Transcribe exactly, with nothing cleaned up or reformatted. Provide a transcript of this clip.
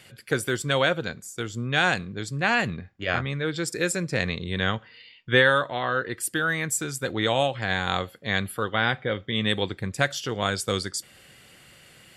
because there's no evidence. There's none. There's none. Yeah. I mean, there just isn't any, you know. There are experiences that we all have, and for lack of being able to contextualize those experiences,